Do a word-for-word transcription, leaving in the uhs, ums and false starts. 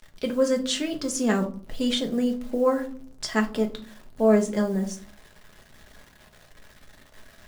It was a treat to see how patiently poor Tackett bore his illness.